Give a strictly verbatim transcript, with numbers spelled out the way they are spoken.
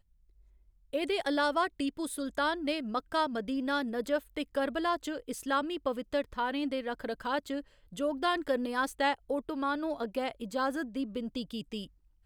एह्‌दे अलावा, टीपू सुल्तान ने मक्का, मदीना, नजफ ते कर्बला च इस्लामी पवित्तर थाह्‌रें दे रक्ख रखाऽ च जोगदान करने आस्तै ओटोमानों अग्गें इजाजत दी विनती कीती।